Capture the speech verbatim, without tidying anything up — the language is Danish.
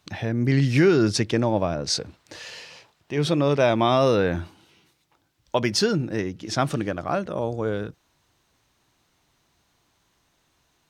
have miljøet til genovervejelse. Det er jo sådan noget, der er meget øh, op i tiden, øh, i samfundet generelt, og øh,